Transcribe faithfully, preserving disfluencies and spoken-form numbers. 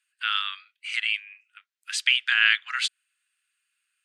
um, hitting a speed bag? What are